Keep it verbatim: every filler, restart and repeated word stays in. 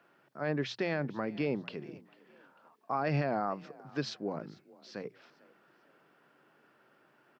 I understand my game, Kitty. I have this one safe.